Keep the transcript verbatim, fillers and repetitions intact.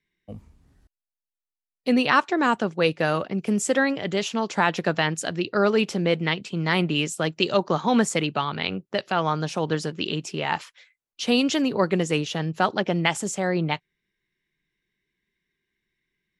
In the aftermath of Waco, and considering additional tragic events of the early to mid nineteen nineties, like the Oklahoma City bombing that fell on the shoulders of the A T F, change in the organization felt like a necessary next